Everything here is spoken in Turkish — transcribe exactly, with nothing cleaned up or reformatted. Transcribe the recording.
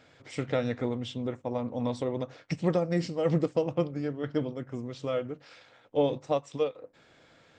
Öpüşürken yakalamışımdır falan. Ondan sonra bana "Git buradan, ne işin var burada?" falan diye böyle bana kızmışlardır. O tatlı